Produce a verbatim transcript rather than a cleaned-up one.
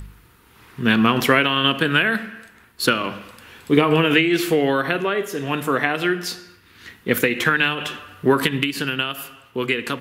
And that mounts right on up in there. So we got one of these for headlights and one for hazards. If they turn out working decent enough, we'll get a couple